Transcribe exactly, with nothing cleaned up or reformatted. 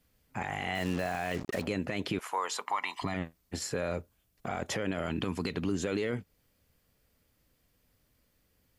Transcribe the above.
And uh, again, thank you for supporting Clarence uh, uh, Turner. And don't forget the blues earlier.